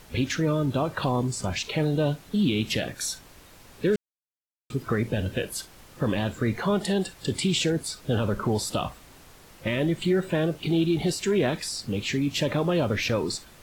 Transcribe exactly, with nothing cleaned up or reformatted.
patreon.com slash Canada EHX. There's with great benefits, from ad-free content to t-shirts and other cool stuff. And if you're a fan of Canadian History X, make sure you check out my other shows,